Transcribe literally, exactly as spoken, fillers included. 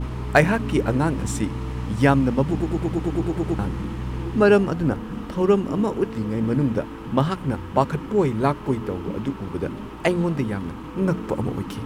ꯑꯩꯍꯥꯛꯀꯤ ꯑꯉꯥꯡ ꯑꯁꯤ ꯌꯥꯝꯅ ꯃꯕꯨꯛ ꯅꯥꯜꯂꯤ, ꯃꯔꯝ ꯑꯗꯨꯅ ꯊꯧꯔꯝ ꯑꯃ ꯎꯠꯂꯤꯉꯩ ꯃꯅꯨꯡꯗ ꯃꯍꯥꯛꯅ ꯄꯥꯈꯠꯄꯣꯏ ꯂꯥꯛꯄꯣꯏ ꯇꯧꯕ ꯑꯗꯨ ꯎꯕꯗ ꯑꯩꯉꯣꯟꯗ ꯌꯥꯝꯅ ꯉꯛꯄ ꯑꯃ ꯑꯣꯏꯈꯤ ꯫